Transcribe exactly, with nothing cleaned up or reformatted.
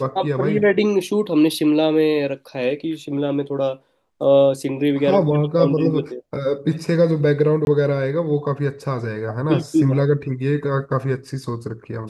हाँ, बाकी है प्री भाई। वेडिंग शूट हमने शिमला में रखा है कि शिमला में थोड़ा सीनरी वगैरह हाँ वहाँ का माउंटेन भी मतलब होते हैं। अ, पीछे का जो बैकग्राउंड वगैरह आएगा वो काफी अच्छा आ जाएगा, है ना। बिल्कुल शिमला भाई। का ठीक है, का, काफी अच्छी सोच रखी है